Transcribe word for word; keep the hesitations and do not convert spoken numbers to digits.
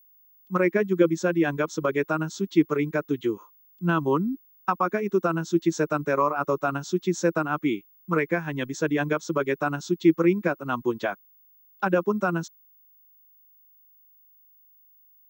Mereka juga bisa dianggap sebagai tanah suci peringkat tujuh. Namun, apakah itu tanah suci setan teror atau tanah suci setan api, mereka hanya bisa dianggap sebagai tanah suci peringkat enam puncak. Adapun tanah